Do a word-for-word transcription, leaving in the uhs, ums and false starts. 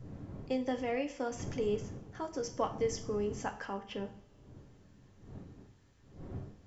In the very first place, how to spot this growing subculture?